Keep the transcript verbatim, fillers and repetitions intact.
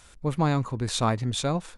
Was my uncle beside himself?